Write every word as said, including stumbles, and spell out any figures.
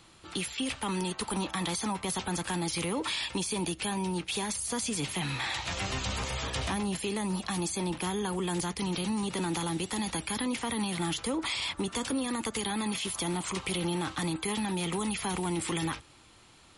Ifiry tamin'ny tokony andraisana ho mpiasa-panjakana azy ireo ny syndicat-ny mpiasa six F M. Any ivelany any Senegal olon-jato indray ny nidina an-dalambe tany Dakar ny farany herinandro teo mitaky ny anatanterahana ny fifidianana filoham-pirenena any an-toerana mialoha ny faharoan'ny volana